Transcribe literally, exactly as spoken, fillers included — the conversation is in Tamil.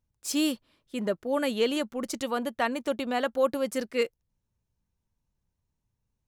சீ, இந்த பூனை எலிய புடிச்சிட்டு வந்து தண்ணி தொட்டி மேல போட்டு வச்சிருக்கு.